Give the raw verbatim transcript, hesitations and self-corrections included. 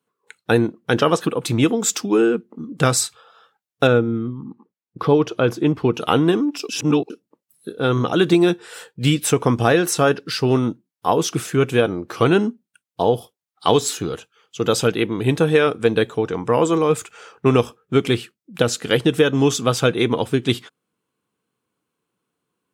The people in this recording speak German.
ein, ein JavaScript-Optimierungstool, das ähm, Code als Input annimmt, ähm, alle Dinge, die zur Compile-Zeit schon ausgeführt werden können, auch ausführt, sodass halt eben hinterher, wenn der Code im Browser läuft, nur noch wirklich das gerechnet werden muss, was halt eben auch wirklich